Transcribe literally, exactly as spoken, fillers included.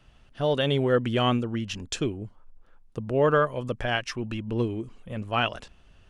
held anywhere beyond the region two, the border of the patch will be blue and violet.